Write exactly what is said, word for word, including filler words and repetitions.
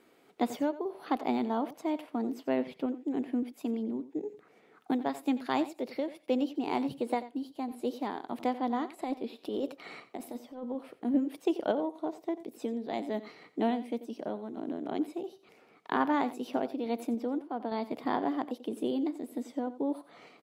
Das Hörbuch hat eine Laufzeit von zwölf Stunden und fünfzehn Minuten und was den Preis betrifft, bin ich mir ehrlich gesagt nicht ganz sicher. Auf der Verlagsseite steht, dass das Hörbuch fünfzig Euro kostet, beziehungsweise neunundvierzig Euro neunundneunzig. Aber als ich heute die Rezension vorbereitet habe, habe ich gesehen, dass es das Hörbuch